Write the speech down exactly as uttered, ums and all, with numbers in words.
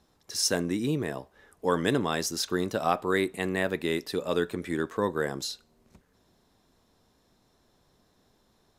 to send the email, or minimize the screen to operate and navigate to other computer programs.